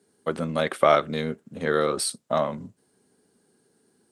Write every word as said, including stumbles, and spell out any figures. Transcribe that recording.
More than, like, five new heroes, um